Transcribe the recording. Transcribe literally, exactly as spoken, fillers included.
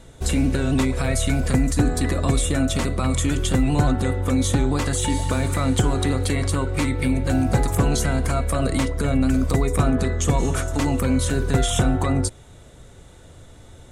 情的女孩心疼自己的偶像，却得保持沉默的粉丝为他洗白，放错这条节奏批评，等待着封杀。他犯了一个男人都会犯的错误，不问粉丝的闪光。